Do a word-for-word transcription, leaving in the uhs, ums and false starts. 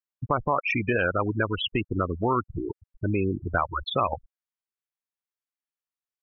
If I thought she did, I would never speak another word to her. I mean, without myself.